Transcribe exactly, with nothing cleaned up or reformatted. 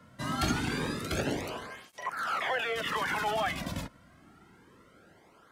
Friendly escort on the way.